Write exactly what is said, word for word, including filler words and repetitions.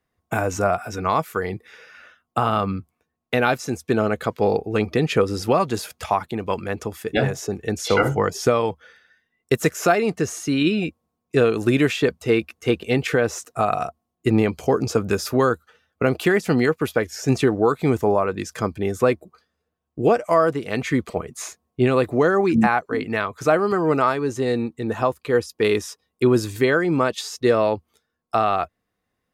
as a, as an offering. Um, and I've since been on a couple LinkedIn shows as well, just talking about mental fitness yeah, and, and so sure. forth. So it's exciting to see, you know, leadership take take interest uh, in the importance of this work. But I'm curious from your perspective, since you're working with a lot of these companies, like what are the entry points? You know, like where are we at right now? Because I remember when I was in in the healthcare space, it was very much still, uh,